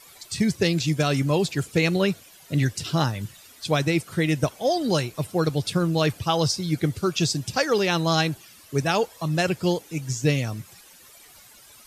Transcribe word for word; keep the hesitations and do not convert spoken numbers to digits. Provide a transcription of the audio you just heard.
two things you value most, your family and your time. That's why they've created the only affordable term life policy you can purchase entirely online without a medical exam.